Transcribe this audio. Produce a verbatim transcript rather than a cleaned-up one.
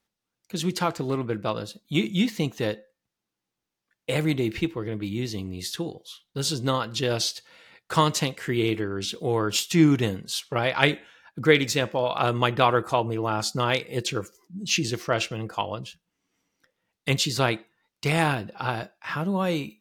because we talked a little bit about this, you, you think that everyday people are going to be using these tools. This is not just content creators or students, right? I a great example, uh, my daughter called me last night. It's her, she's a freshman in college. And she's like, Dad, uh, how do I